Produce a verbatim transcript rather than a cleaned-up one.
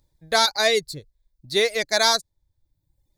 अड्डा अछि जे एकरा